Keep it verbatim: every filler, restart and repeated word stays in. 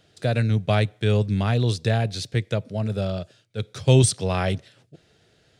got a new bike build. Milo's dad just picked up one of the, the Coast Glide.